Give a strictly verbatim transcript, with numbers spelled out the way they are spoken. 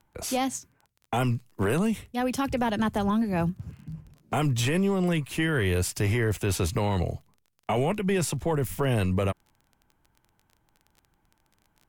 Yes. I'm really? Yeah, we talked about it not that long ago. I'm genuinely curious to hear if this is normal. I want to be a supportive friend, but I'm